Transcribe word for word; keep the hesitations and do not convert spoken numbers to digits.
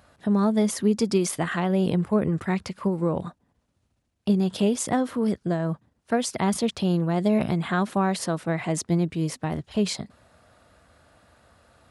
From all this, we deduce the highly important practical rule. In a case of Whitlow, first ascertain whether and how far sulfur has been abused by the patient.